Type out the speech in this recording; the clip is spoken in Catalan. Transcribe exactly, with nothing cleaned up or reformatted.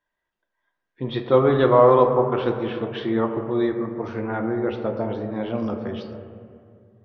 Fins i tot li llevava la poca satisfacció que podia proporcionar-li gastar tants diners en una festa.